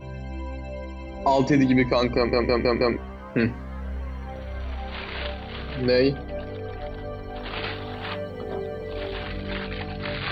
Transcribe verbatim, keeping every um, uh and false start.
altı yedi gibi kanka. Yam yam yam yam yam. Hı. Ney?